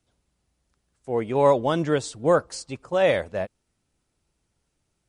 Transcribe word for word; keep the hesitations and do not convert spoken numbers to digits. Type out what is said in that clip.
For your wondrous works declare that